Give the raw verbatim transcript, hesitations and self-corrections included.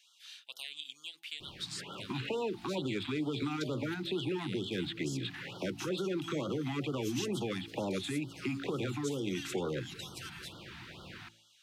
The fault obviously was neither Vance's nor Brzezinski's. Had President Carter wanted a one-voice policy, he could have arranged for it.